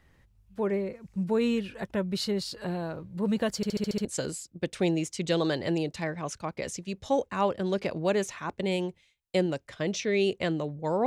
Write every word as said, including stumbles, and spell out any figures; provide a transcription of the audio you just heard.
পরে বইয়ের একটা বিশেষ ভূমিকা ছিল between these two gentlemen and the entire House caucus. If you pull out and look at what is happening in the country and the world,